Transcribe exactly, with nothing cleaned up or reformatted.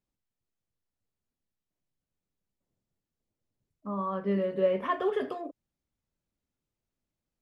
哦，对对对，它都是东。